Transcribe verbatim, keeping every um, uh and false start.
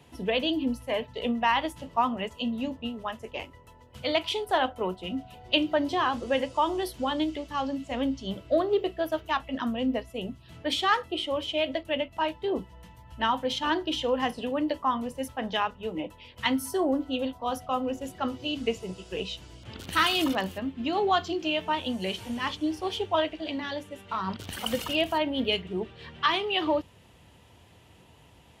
readying himself to embarrass the Congress in U P once again. Elections are approaching. In Punjab, where the Congress won in two thousand seventeen only because of Captain Amarinder Singh, Prashant Kishore shared the credit pie too. Now Prashant Kishore has ruined the Congress's Punjab unit, and soon he will cause Congress's complete disintegration. Hi and welcome. You're watching T F I English, the national socio-political analysis arm of the T F I Media Group. I am your host